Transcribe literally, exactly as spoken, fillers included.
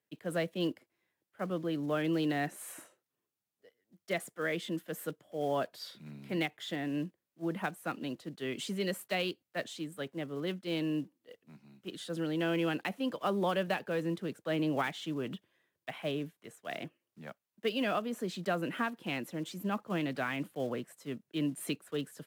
because I think probably loneliness, desperation for support, mm. connection would have something to do. She's in a state that she's like never lived in. Mm-hmm. She doesn't really know anyone. I think a lot of that goes into explaining why she would behave this way. Yeah. But, you know, obviously she doesn't have cancer and she's not going to die in four weeks to in six weeks to